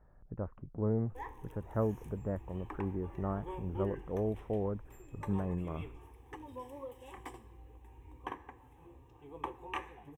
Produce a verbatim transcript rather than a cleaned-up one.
The dusky gloom, which had held the deck on the previous night, enveloped all forward of the mainmast.